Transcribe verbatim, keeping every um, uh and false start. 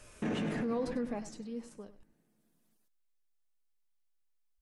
She curled her vestidue slip.